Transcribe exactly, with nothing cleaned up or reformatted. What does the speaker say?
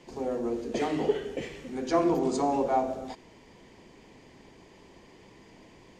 Claire wrote The Jungle, and The Jungle was all about